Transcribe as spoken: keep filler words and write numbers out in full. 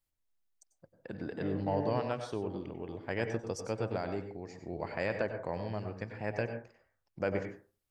ال- الموضوع نفسه وال- والحاجات التاسكات اللي عليك وش- وحياتك عموما، روتين حياتك بقى بيختلف